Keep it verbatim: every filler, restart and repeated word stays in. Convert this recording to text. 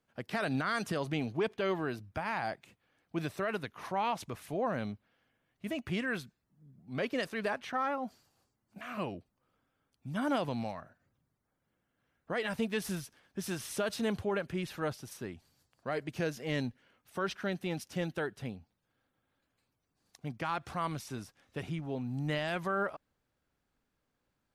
a cat of nine tails being whipped over his back with the threat of the cross before him. You think Peter's making it through that trial? No, none of them are. Right? And I think this is this is such an important piece for us to see, right? Because in First Corinthians ten thirteen, I mean, God promises that he will never